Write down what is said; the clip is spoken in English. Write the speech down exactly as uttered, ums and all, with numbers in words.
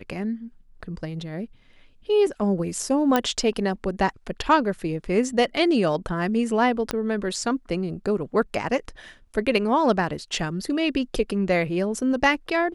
again, complained Jerry. He's always so much taken up with that photography of his that any old time he's liable to remember something and go to work at it, forgetting all about his chums who may be kicking their heels in the backyard.